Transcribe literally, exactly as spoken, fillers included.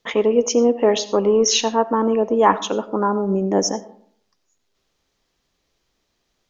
ذخیره تیم پرسپولیس چقدر منو یاد یخچال خونمون میندازه.